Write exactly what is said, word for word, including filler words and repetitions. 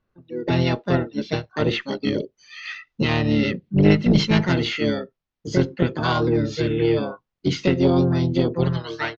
diyor, ben yaparım diyor, sen karışma diyor. Yani milletin işine karışıyor. Zırt pırt ağlıyor, zırlıyor. İstediği olmayınca burnumuzdan